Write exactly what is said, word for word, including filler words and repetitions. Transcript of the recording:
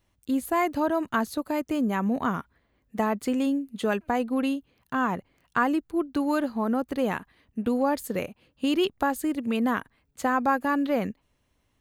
ᱤᱥᱟᱹᱭ ᱫᱷᱚᱨᱚᱢ ᱟᱥᱳᱠᱟᱭᱛᱮ ᱧᱟᱢᱚᱜᱼᱟ ᱫᱟᱨᱡᱤᱞᱤᱝ, ᱡᱚᱞᱯᱟᱭᱜᱩᱲᱤ ᱟᱨ ᱟᱞᱤᱯᱩᱨᱫᱩᱣᱟᱹᱨ ᱦᱚᱱᱚᱛ ᱨᱮᱭᱟᱜ ᱰᱩᱣᱟᱹᱨᱥ ᱨᱮ ᱦᱤᱨᱤᱡ ᱯᱟᱹᱥᱤᱨ ᱢᱮᱱᱟᱜ ᱪᱟ ᱵᱟᱜᱟᱱ ᱨᱮᱱ